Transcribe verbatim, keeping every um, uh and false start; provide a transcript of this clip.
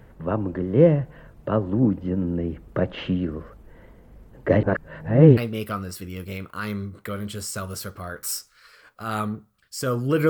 во мгле полуденной почил. Hey. I make on this video game, I'm going to just sell this for parts. Um, so literally